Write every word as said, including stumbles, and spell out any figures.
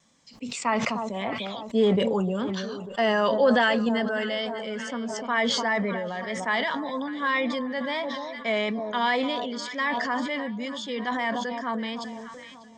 Piksel Cafe diye bir oyun. Ee, o da yine böyle e, sana siparişler veriyorlar vesaire ama onun haricinde de e, aile ilişkiler, kahve ve büyük şehirde hayatta kalmaya